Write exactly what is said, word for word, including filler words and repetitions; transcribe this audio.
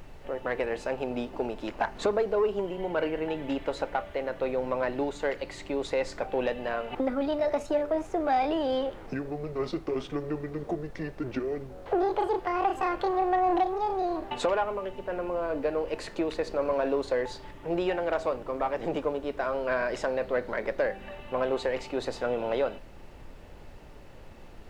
marketers ang hindi kumikita. So by the way, hindi mo maririnig dito sa top ten na to yung mga loser excuses katulad ng nahuli na kasi ako sumali. Yung mga nasa taas lang naman ang kumikita dyan. Hindi kasi para sa akin yung mga ganyan eh. So wala kang makikita ng mga ganong excuses ng mga losers. Hindi yun ang rason kung bakit hindi kumikita ang uh, isang network marketer. Mga loser excuses lang yung mga yon.